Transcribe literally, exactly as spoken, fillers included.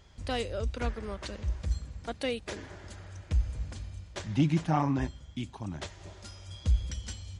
Taj program otvori. Pa to je ikona. Digitalne ikone.